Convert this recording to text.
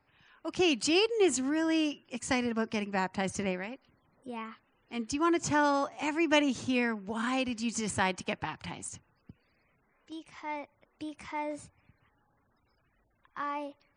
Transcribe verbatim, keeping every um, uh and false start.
Okay, Jaden is really excited about getting baptized today, right? Yeah. And do you want to tell everybody here, why did you decide to get baptized? Because because I